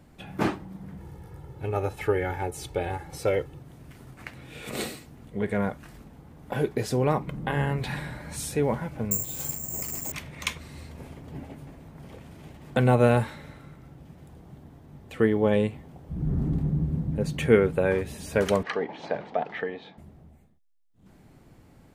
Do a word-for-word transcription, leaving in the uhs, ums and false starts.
another three I had spare. So we're gonna hook this all up and see what happens. Another three-way. There's two of those, so one for each set of batteries.